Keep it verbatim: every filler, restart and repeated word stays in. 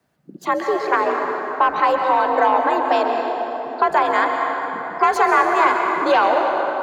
ฉันคือใครประไพพรรอไม่เป็นเข้าใจนะเพราะฉะนั้นเนี่ยเดี๋ยว